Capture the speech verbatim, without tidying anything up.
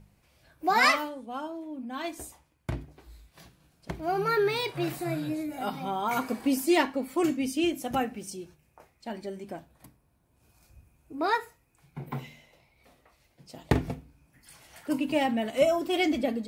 Wow wow nice. मम्मा मैं पीसा ये. हाँ आक पीसी आक फुल पीसी सब पीसी. चल जल्दी कर बस चल क्योंकि क्या मैं ए उधर रहंदे जग